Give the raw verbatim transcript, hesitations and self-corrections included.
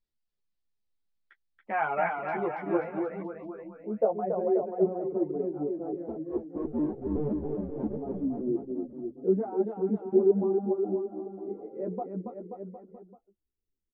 Caraca, que loucura, hein? Então, mas aí eu eu já acho que foi uma. É, é, é, é,